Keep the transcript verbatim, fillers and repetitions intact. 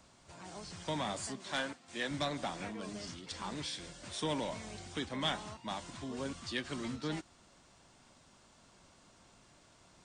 托马斯·潘，联邦党人文集常识，梭罗、惠特曼、马克·吐温、杰克·伦敦。